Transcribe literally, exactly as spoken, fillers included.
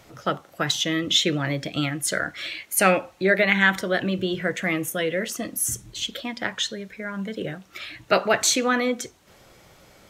club question she wanted to answer. So you're going to have to let me be her translator since she can't actually appear on video. But what she wanted